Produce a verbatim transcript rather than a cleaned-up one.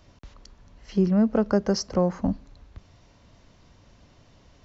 фильмы про катастрофу